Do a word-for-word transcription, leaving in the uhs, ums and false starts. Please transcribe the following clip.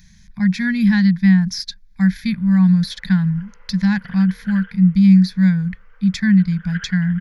Our journey had advanced, our feet were almost come, to that odd fork in being's road, eternity by turn.